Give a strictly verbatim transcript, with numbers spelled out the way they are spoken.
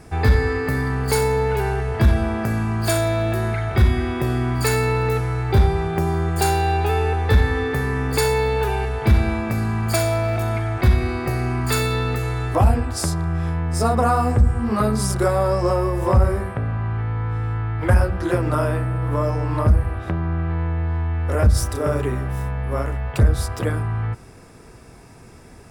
Вальс забрал нас с головой медленной волной, растворив в оркестре.